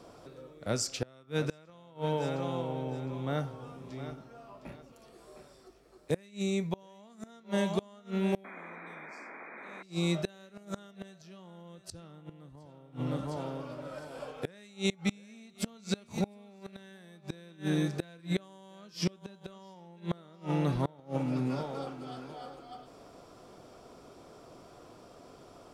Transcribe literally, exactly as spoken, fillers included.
از کعبه درآ مهدی ای با همگان مونس ای در همه جا تنها ای بی تو ز خون دل دریا شده دامن ها